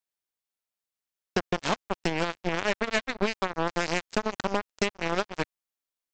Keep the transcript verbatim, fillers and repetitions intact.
Every week, someone come up to me,